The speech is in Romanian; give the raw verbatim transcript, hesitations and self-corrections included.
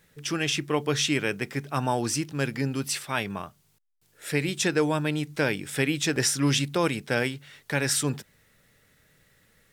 ciune și propășire decât am auzit mergându-ți faima. Ferice de oamenii tăi, ferice de slujitorii tăi care sunt